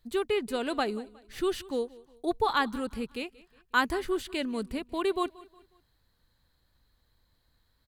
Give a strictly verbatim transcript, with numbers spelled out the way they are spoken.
রাজ্যটির জলবায়ু শুষ্ক উপ আর্দ্র থেকে আধা শুষ্কের মধ্যে পরিবর্তিত।